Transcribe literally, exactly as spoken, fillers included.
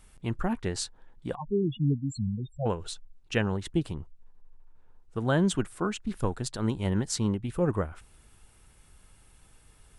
In practice, the operation would be seen as follows, generally speaking. The lens would first be focused on the animate scene to be photographed.